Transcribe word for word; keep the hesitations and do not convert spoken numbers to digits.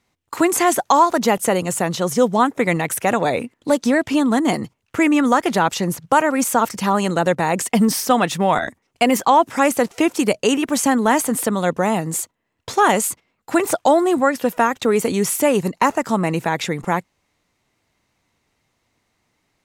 Quince has all the jet-setting essentials you'll want for your next getaway, like European linen, premium luggage options, buttery soft Italian leather bags, and so much more. And is all priced at fifty to eighty percent less than similar brands. Plus, Quince only works with factories that use safe and ethical manufacturing practices.